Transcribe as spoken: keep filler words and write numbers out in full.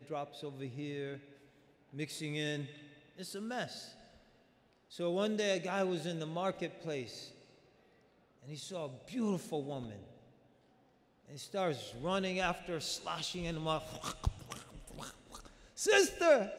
drops over here, mixing in. It's a mess. So one day a guy was in the marketplace and he saw a beautiful woman. And he starts running after her, sloshing in the mouth. Sister,